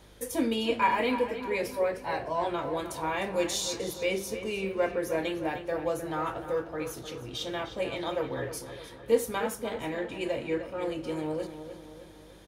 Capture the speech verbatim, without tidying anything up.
To me, I, I didn't get the Three of Swords at all, not one time, which is basically representing that there was not a third-party situation at play. In other words, this masculine energy that you're currently dealing with